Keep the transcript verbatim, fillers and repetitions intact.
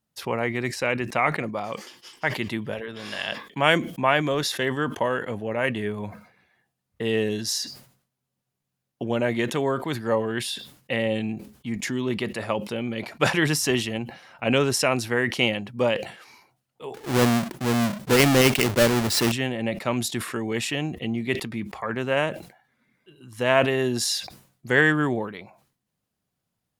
It's what I get excited talking about. I could do better than that. My my most favorite part of what I do is when I get to work with growers and you truly get to help them make a better decision. I know this sounds very canned, but when when they make a better decision and it comes to fruition and you get to be part of that, that is very rewarding.